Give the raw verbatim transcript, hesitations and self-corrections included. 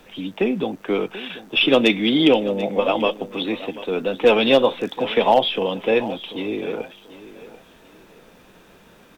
activité. Donc, euh, de fil en aiguille, on, on, voilà, on m'a proposé cette, d'intervenir dans cette conférence sur un thème qui est euh,